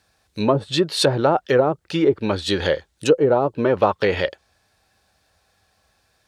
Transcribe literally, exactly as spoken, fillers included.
مسجد سہلہ عراق کی ایک مسجد ہے جو عراق میں واقع ہے۔